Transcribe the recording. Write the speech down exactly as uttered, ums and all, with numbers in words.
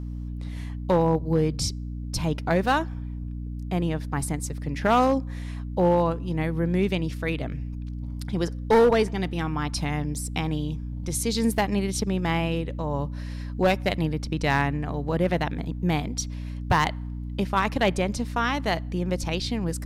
or would take over any of my sense of control, or, you know, remove any freedom. It was always going to be on my terms. Any decisions that needed to be made, or work that needed to be done, or whatever that meant. But if I could identify that the invitation was